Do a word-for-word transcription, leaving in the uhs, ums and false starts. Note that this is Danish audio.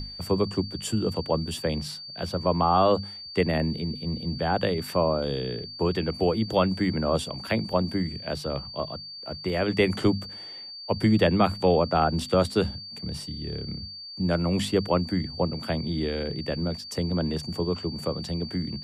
fodboldklub betyder for Brøndbys fans. Altså, hvor meget den er en, en, en hverdag for øh, både dem, der bor i Brøndby, men også omkring Brøndby. Altså, og, og, og det er vel den klub og by i Danmark, hvor der er den største, kan man sige, øh, når nogen siger Brøndby rundt omkring i, øh, i Danmark, så tænker man næsten fodboldklubben, før man tænker byen.